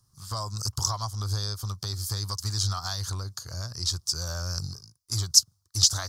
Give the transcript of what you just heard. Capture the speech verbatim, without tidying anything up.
van het programma van de, van de P V V. Wat willen ze nou eigenlijk? Hè? Is het, uh, is het in strijd